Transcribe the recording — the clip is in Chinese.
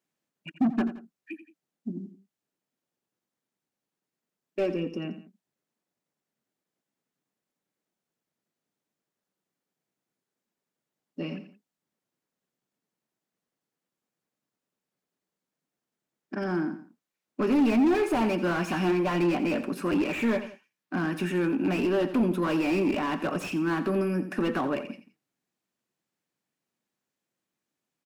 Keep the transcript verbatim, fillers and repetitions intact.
嗯，对对对。对。嗯，我觉得闫妮在那个《小巷人家》里演的也不错，也是，呃，就是每一个动作、言语啊、表情啊都能特别到位。